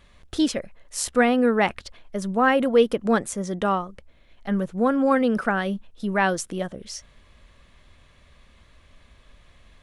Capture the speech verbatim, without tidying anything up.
Peter sprang erect, as wide awake at once as a dog, and with one warning cry he roused the others.